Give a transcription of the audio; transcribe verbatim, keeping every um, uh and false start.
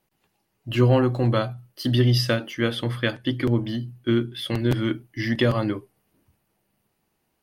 Durant le combat, Tibirissa tua son frère Piquerobi e son neveu Jugarrano.